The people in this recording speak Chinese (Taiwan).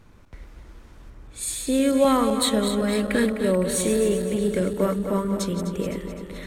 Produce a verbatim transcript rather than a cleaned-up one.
希望成为更有吸引力的观光景点。